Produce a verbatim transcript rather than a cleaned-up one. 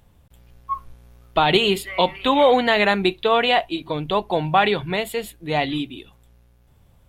París obtuvo una gran victoria y contó con varios meses de alivio.